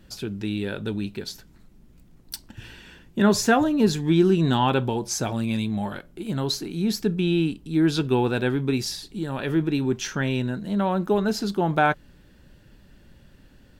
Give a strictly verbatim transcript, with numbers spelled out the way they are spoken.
the uh, the weakest. You know, selling is really not about selling anymore. You know, it used to be years ago that everybody's, you know, everybody would train and, you know, and go, and this is going back